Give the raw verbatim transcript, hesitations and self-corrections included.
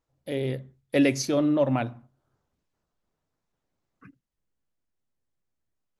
Eh, elección normal.